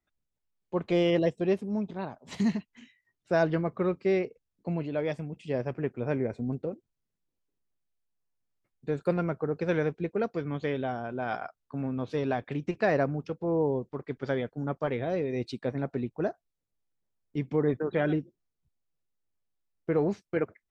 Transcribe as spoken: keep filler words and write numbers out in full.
porque la historia es muy rara. O sea, yo me acuerdo que como yo la vi hace mucho, ya esa película salió hace un montón. Entonces, cuando me acuerdo que salió esa película, pues no sé, la, la, como no sé, la crítica era mucho por, porque pues había como una pareja de, de chicas en la película y por eso, o sea, li- pero uff, pero